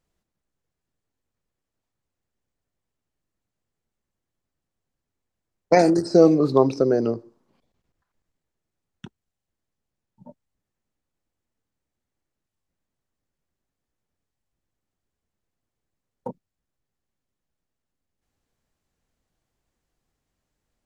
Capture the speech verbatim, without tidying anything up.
É, nem sei os nomes também, não.